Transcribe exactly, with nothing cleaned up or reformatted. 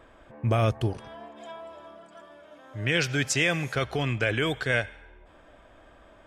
Баатур. Между тем, как он далеко